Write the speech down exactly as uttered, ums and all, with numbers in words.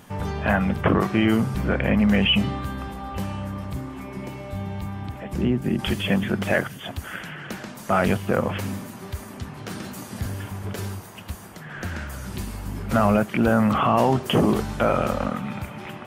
and preview the animation. It's easy to change the text by yourself. Now let's learn how to uh,